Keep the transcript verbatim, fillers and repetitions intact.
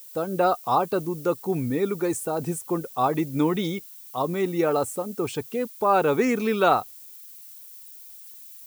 ತಂಡ ಆಟದುದ್ದಕ್ಕೂ ಮೇಲುಗೈ ಸಾಧಿಸ್ಕೊಂಡ್ ಆಡಿದ್ನೋಡಿ ಅಮೇಲಿಯಾಳ ಸಂತೋಷಕ್ಕೆ ಪಾರವೇ ಇರ್ಲಿಲ್ಲ.